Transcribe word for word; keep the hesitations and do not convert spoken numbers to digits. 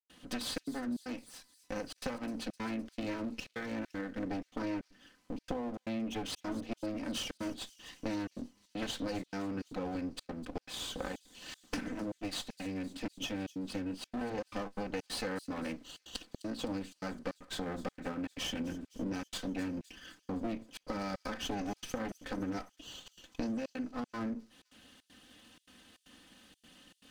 December ninth at seven to nine p.m. Carrie and I are going to be playing a full range of sound healing instruments and just lay down and go into bliss, right? And we'll be staying in tensions, and it's really a holiday ceremony. And it's only five bucks or by donation, and that's again a week, uh, actually this Friday coming up. And then on